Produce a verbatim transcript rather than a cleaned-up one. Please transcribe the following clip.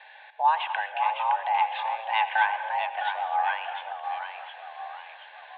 Washburn came on to Axel after I had met this well arranged.